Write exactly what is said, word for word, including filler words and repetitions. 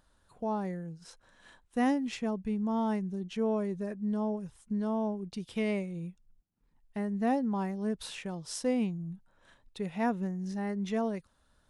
choirs. Then shall be mine the joy that knoweth no decay, and then my lips shall sing to heaven's angelic